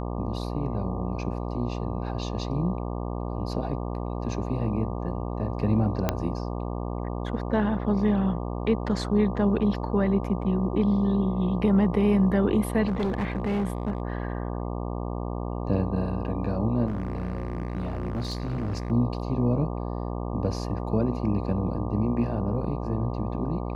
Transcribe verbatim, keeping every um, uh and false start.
بُصّي، لو ما شُفتيش الحشاشين أنصحِك تشوفيها جدًا، بتاعة كريم عبد العزيز. شُفتها فظيعة، إيه التصوير ده وإيه الquality دي وإيه الجمدان ده وإيه سرد الأحداث ده. ده ده رجّعونا ل يعني بُصّي لسنين كتير ورا، بس الquality اللي كانوا مقدّمين بيها على رأيِك زي ما أنتِ بتقولي